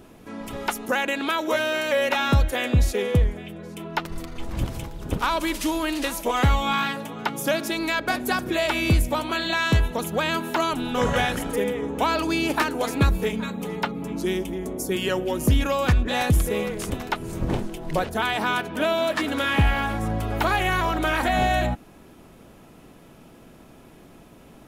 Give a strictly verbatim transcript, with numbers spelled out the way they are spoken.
Spreading my word out and share. I'll be doing this for a while, searching a better place for my life. Cause where I'm from, no resting. All we had was nothing. Say, say it was zero and blessings. But I had blood in my eyes, fire on my head.